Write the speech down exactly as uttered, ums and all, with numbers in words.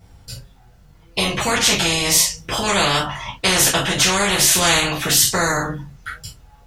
In Portuguese, "porra" is a pejorative slang for sperm.